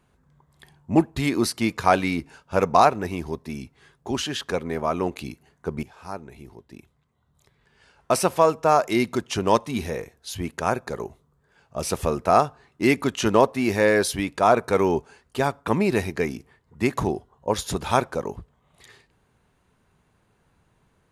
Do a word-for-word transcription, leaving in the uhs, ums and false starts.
मुट्ठी उसकी खाली हर बार नहीं होती, कोशिश करने वालों की कभी हार नहीं होती। असफलता एक चुनौती है, स्वीकार करो। असफलता एक चुनौती है, स्वीकार करो। क्या कमी रह गई देखो और सुधार करो।